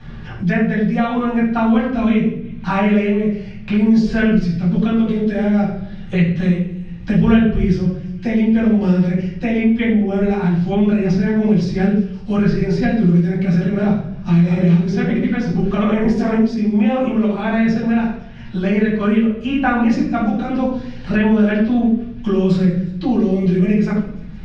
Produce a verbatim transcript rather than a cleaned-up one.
Desde el día uno en esta vuelta, oye, A L M Cleaning Service, si estás buscando quien te haga, este, te pula el piso, te limpia los madres, te limpia el mueble, la alfombra, ya sea comercial o residencial, tú lo que tienes que hacer es, mira, A L M Cleaning Service, búscalo en Instagram sin miedo y me lo agradecer, mira, ley de corrido. Y también si estás buscando remodelar tu closet, tu laundry,